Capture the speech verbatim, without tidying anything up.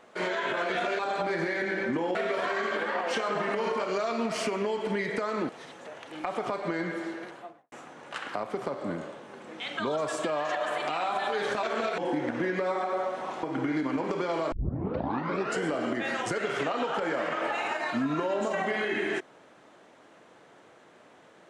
ואני חלק מהן, לא לכם, שהמדינות הללו שונות מאיתנו. אף אחת מהן, אף אחת מהן, לא עשתה, אף אחד לא הגבילה, מגבילים, אני לא מדבר על ה... לא רוצים להגביל, זה בכלל לא קיים, לא מגבילים.